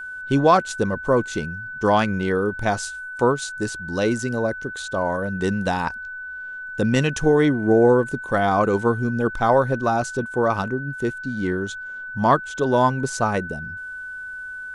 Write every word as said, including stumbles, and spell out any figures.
He watched them approaching, drawing nearer past first this blazing electric star and then that. The minatory roar of the crowd, over whom their power had lasted for a hundred and fifty years, marched along beside them.